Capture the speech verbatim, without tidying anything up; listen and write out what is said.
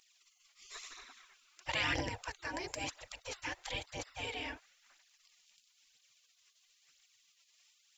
Реальные пацаны, двести пятьдесят третья серия.